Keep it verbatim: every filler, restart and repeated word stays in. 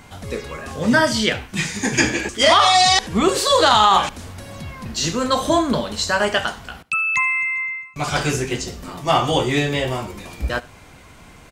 ってこれ同じやん。えー、嘘だ。自分の本能に従いたかった。まあ格付けチェック、まあもう有名番組だ。